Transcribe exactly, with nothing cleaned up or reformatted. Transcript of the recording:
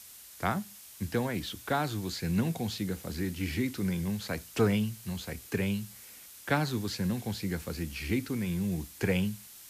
tá? Então é isso. Caso você não consiga fazer de jeito nenhum, sai trem, não sai trem. Caso você não consiga fazer de jeito nenhum o trem,